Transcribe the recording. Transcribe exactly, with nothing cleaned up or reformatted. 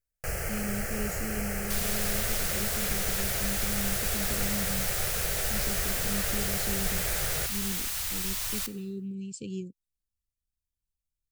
Y me parece muy raro que te puedas compartir continuamente con toda la imagen. No sé, estás tranquilo, soledad, normal, algo que suele ver muy seguido.